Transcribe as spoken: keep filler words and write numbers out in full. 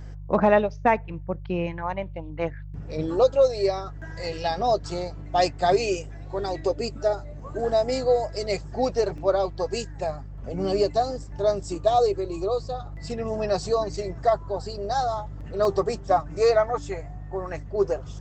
Ojalá los saquen porque no van a entender. El otro día, en la noche, Paiscaví, con autopista, un amigo en scooter por autopista, en una vía tan transitada y peligrosa, sin iluminación, sin casco, sin nada, en la autopista, diez de la noche, con un scooter.